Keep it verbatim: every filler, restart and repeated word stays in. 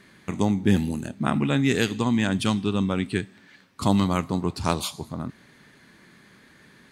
مردم بمونه. معمولا یه اقدامی انجام دادن برای اینکه کام مردم رو تلخ بکنن.